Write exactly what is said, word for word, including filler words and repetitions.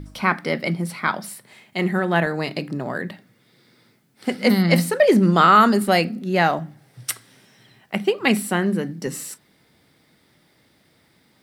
captive in his house, and her letter went ignored. If, mm. if somebody's mom is like, yo, I think my son's a dis...